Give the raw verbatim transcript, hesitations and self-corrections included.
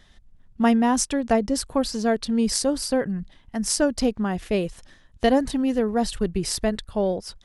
My master, thy discourses are to me so certain, and so take my faith, that unto me the rest would be spent coals.